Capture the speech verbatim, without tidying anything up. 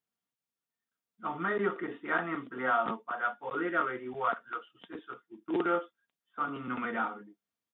Los medios que se han empleado para poder averiguar los sucesos futuros son innumerables.